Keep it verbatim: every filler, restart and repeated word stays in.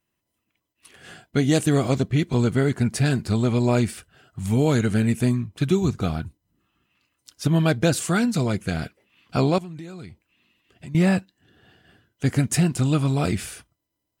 But yet there are other people that are very content to live a life void of anything to do with God. Some of my best friends are like that. I love them dearly. And yet they're content to live a life